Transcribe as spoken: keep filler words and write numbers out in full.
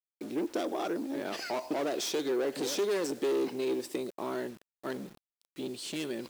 drink that water, man. Yeah, all, all that sugar, right? Because yeah. sugar has a big negative thing on on being human.